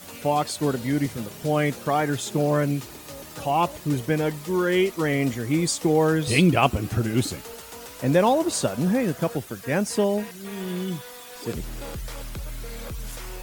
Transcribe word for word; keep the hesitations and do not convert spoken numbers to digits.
Fox scored a beauty from the point. Kreider scoring. Kopp, who's been a great Ranger, he scores. Dinged up and producing. And then all of a sudden, hey, a couple for Gensel. Mm. City.